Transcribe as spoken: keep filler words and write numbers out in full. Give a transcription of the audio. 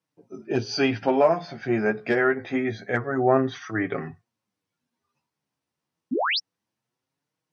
It's the philosophy that guarantees everyone's freedom.